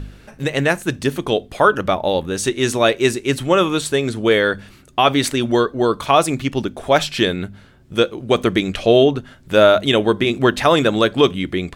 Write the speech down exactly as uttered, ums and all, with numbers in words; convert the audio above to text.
And that's the difficult part about all of this is like is it's one of those things where obviously we're we're causing people to question the what they're being told. The you know we're being we're telling them like, look, you're being